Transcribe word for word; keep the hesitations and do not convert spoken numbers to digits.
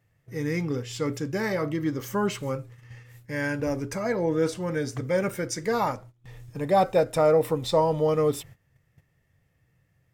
in English. So today I'll give you the first one, and uh, the title of this one is The Benefits of God. And I got that title from Psalm one oh three.